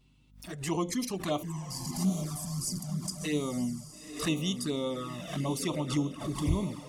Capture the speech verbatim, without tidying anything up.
Avec du recul, je trouve qu'à et, euh, très vite, euh, elle m'a aussi rendu autonome.